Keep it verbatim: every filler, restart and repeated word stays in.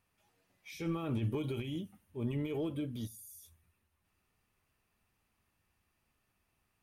Chemin des Bauderies au numéro deux BIS